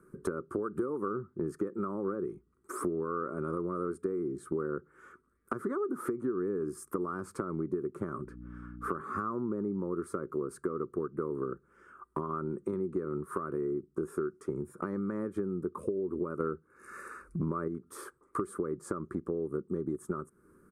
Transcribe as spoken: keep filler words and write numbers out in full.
But, uh, Port Dover is getting all ready for another one of those days where I forget what the figure is the last time we did a count for how many motorcyclists go to Port Dover on any given Friday the thirteenth. I imagine the cold weather might persuade some people that maybe it's not